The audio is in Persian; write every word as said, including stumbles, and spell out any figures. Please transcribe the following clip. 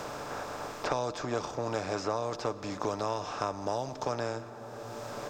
تا توی خون هزار تا بیگناه حمام کنه